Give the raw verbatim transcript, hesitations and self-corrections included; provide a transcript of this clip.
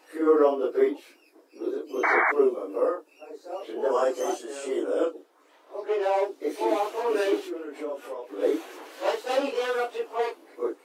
You were on the beach with, with the crew member. In my case, it's Sheila. Okay, now, if you want to do your job properly, let's say you get up to quick.